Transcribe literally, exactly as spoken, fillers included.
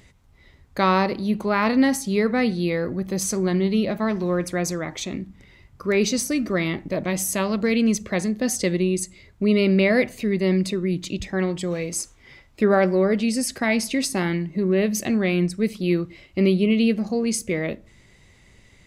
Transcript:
God, you gladden us year by year with the solemnity of our Lord's resurrection. Graciously grant that by celebrating these present festivities, we may merit through them to reach eternal joys. Through our Lord Jesus Christ, your Son, who lives and reigns with you in the unity of the Holy Spirit,